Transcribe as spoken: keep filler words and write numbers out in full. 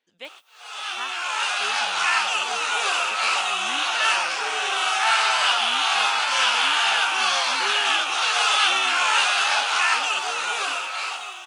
Væk fra